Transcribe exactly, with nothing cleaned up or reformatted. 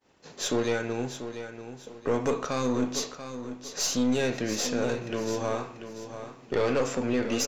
Soliano, Robert Carl Woods, Senior Teresa Noronha. You are not familiar with these